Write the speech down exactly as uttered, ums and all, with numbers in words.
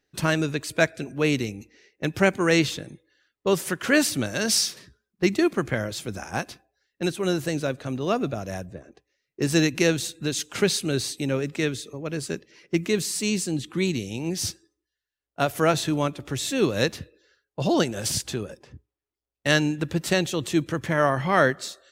time of expectant waiting and preparation, both for Christmas, they do prepare us for that. And it's one of the things I've come to love about Advent, is that it gives this Christmas, you know, it gives, what is it? It gives season's greetings uh, for us who want to pursue it, a holiness to it, and the potential to prepare our hearts